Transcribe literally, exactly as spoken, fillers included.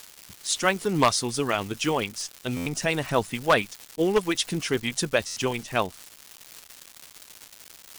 strengthen muscles around the joints, and maintain a healthy weight, all of which contribute to better joint health.